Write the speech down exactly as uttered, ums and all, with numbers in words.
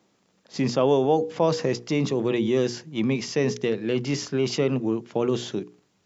since our workforce has changed over the years it makes sense that legislation would follow suit